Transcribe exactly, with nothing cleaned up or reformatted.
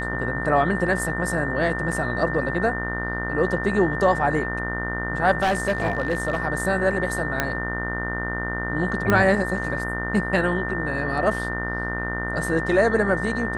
كده. انت لو عملت نفسك مثلا وقعت مثلا على الارض ولا كده، القطه بتيجي وبتقف عليك، مش عارف بقى عايز تاكلك ولا ايه الصراحه، بس انا ده اللي بيحصل معايا. ممكن تكون مم. عايزه تاكلك. انا ممكن ما اعرفش، اصل الكلاب لما بتيجي